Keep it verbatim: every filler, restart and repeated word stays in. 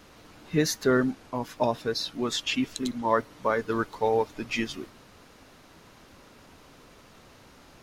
His term of office was chiefly marked by the recall of the Jesuit.